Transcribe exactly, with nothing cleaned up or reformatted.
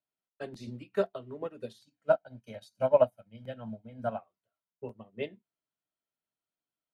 Ens indica el número de cicle en què es troba la femella en el moment de l'alta, normalment